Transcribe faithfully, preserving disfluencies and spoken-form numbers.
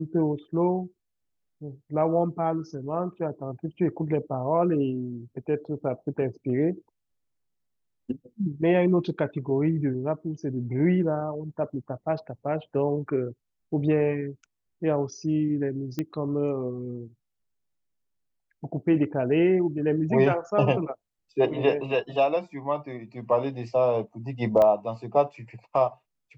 tout est au slow. Là où on parle seulement, tu es attentif, tu écoutes les paroles et peut-être ça peut t'inspirer. Mais il y a une autre catégorie de rap où c'est le bruit, là, on tape le tapage, tapage, donc, euh, ou bien, il y a aussi les musiques comme, euh, coupé, décalé, ou bien les musiques Oui. d'ensemble, là. J'ai- j'ai- Mais, j'ai- J'allais sûrement te, te parler de ça euh, pour dire que bah, dans ce cas, tu peux pas, tu